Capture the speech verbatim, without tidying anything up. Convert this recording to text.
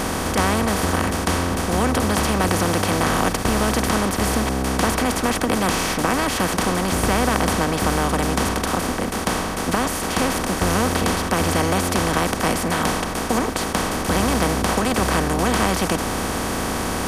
Deine Fragen rund um das Thema gesunde Kinderhaut. Ihr wolltet von uns wissen, was kann ich zum Beispiel in der Schwangerschaft tun, wenn ich selber als Mami von Neurodermitis betroffen bin? Was hilft wirklich bei dieser lästigen, reibweißen Haut? Und bringen denn polydokanolhaltige